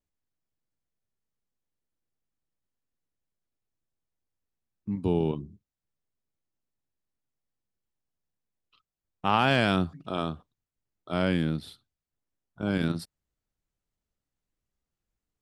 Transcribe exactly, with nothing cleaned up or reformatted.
Boa. Ah, é. Ah, é isso. É isso.